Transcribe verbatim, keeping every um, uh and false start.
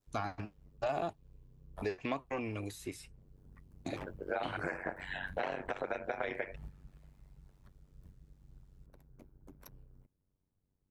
عندها عند ماكرون والسيسي. لا انت خد انت فايتك.